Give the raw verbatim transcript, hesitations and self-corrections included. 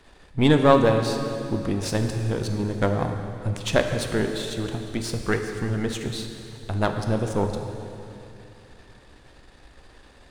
Mina Valdez would be the same to her as Mina Garral, and to check her spirits she would have to be separated from her mistress, and that was never thought of.